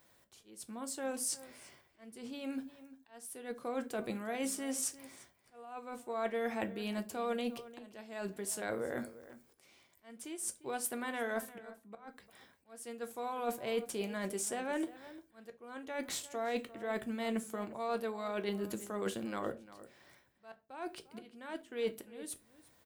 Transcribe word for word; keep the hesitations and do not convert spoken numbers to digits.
his muscles, and to him, as to the cold-topping races, the love of water had been a tonic and a health preserver. And this was the manner of Doc Buck was in the fall of eighteen ninety-seven, when the Klondike strike dragged men from all the world into the frozen north. But Buck did not read the newspaper